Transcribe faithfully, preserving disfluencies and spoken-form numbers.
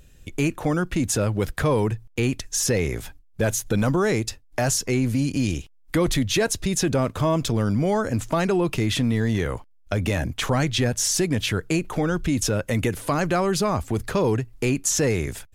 Eight Corner Pizza with code eight save. That's the number eight, S A V E. Go to jets pizza dot com to learn more and find a location near you. Again, try Jet's signature Eight Corner Pizza and get five dollars off with code eight save.